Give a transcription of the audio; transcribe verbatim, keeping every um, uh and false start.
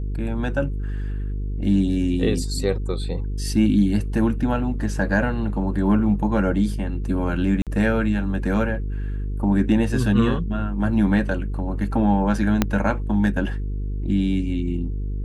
que metal. Y Eso es cierto, sí. sí, y este último álbum que sacaron como que vuelve un poco al origen, tipo al Liberty Theory, al Meteora, como que tiene ese sonido Ujú. más, más new metal, como que es como básicamente rap con metal. Y